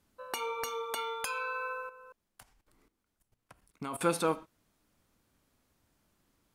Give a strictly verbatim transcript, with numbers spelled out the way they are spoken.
Now first off,